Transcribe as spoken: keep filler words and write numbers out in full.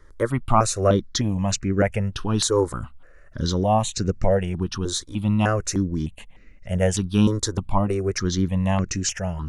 Every proselyte, too, must be reckoned twice over, as a loss to the party which was even now too weak, and as a gain to the party which was even now too strong.